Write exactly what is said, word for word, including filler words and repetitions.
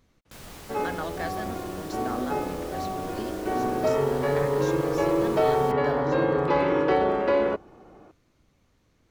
En el cas de no constar l'àmbit que es vulgui, es considerarà que sol·liciten l'àmbit de la zona.